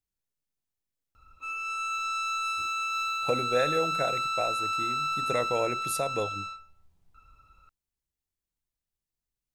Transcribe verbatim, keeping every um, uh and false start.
Óleo velho é um cara que passa aqui que troca óleo pro sabão.